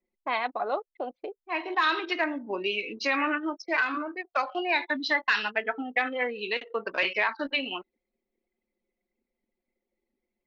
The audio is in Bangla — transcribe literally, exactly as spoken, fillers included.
হ্যাঁ, বলো, শুনছি। হ্যাঁ, কিন্তু আমি যেটা আমি বলি, যেমন হচ্ছে আমাদের তখনই একটা বিষয় কান্না পায় যখন এটা আমরা রিলেট করতে পারি যে আসলে